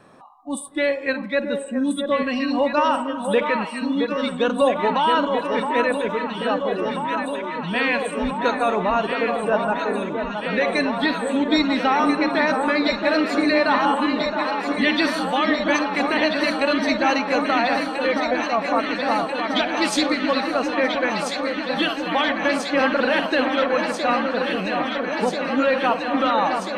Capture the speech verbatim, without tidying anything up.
उसके इर्द गिर्द सूद तो नहीं होगा, लेकिन सूद की गर्दो गुबार उसके चेहरे पे गिरेगी। मैं सूद का कारोबार करूंगा न करूंगा, लेकिन जिस सूदी निजाम के तहत मैं ये करेंसी ले रहा हूँ, ये जिस वर्ल्ड बैंक के तहत ये करेंसी जारी करता है स्टेट बैंक ऑफ पाकिस्तान या किसी भी मुल्क का स्टेट बैंक, जिस वर्ल्ड बैंक के अंडर रहते हुए वो काम करते हैं, वो पूरे का पूरा